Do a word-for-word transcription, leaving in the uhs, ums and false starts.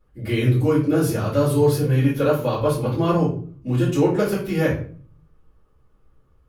گیند کو اتنا زیادہ زور سے میری طرف واپس مت مارو۔ مجھے چوٹ لگ سکتی ہے۔